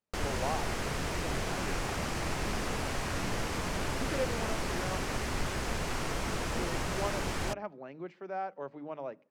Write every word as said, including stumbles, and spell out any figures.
Have language for that, or if we want to like